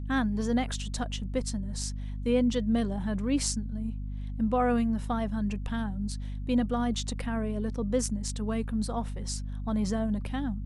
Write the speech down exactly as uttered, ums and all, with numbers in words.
And as an extra touch of bitterness, the injured miller had recently, in borrowing the five hundred pounds, been obliged to carry a little business to Wakem's office on his own account.